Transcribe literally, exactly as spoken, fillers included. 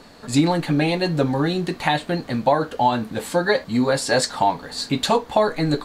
Zeeland commanded the Marine detachment embarked on the frigate U S S Congress. He took part in the